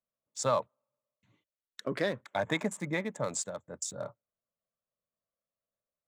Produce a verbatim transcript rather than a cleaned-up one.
So Okay. I think it's the Gigaton stuff that's, uh